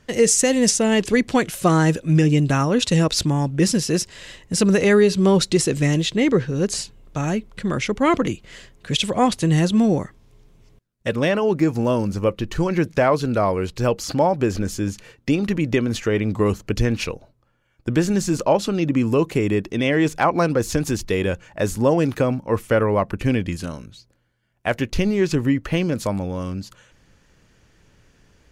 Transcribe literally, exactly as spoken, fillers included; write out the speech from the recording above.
is setting aside three point five million dollars to help small businesses in some of the area's most disadvantaged neighborhoods buy commercial property. Christopher Austin has more. Atlanta will give loans of up to two hundred thousand dollars to help small businesses deemed to be demonstrating growth potential. The businesses also need to be located in areas outlined by census data as low-income or federal opportunity zones. After ten years of repayments on the loans,